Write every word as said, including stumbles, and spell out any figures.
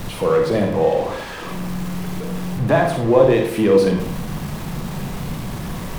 for example. That's what it feels in